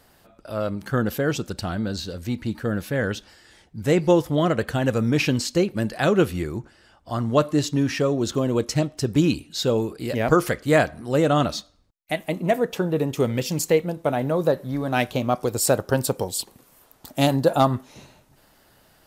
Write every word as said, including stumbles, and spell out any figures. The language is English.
um, Current Affairs at the time as a V P Current Affairs. They both wanted a kind of a mission statement out of you on what this new show was going to attempt to be. So, yeah, yep. Perfect. Yeah, lay it on us. And I never turned it into a mission statement, but I know that you and I came up with a set of principles. And um,